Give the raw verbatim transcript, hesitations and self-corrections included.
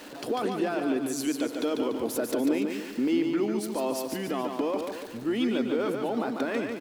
Trois-Rivières le dix-huit octobre pour sa tournée. Mes blues passent plus dans la porte. Green Leboeuf, bon matin.